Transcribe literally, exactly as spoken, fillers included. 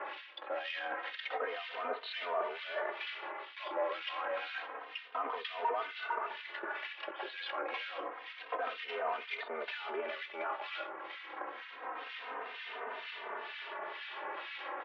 So, yeah, pretty up on us, sing along with it. More than my uncle's old one. Just this one here, done a video on fixing the cubby and everything else.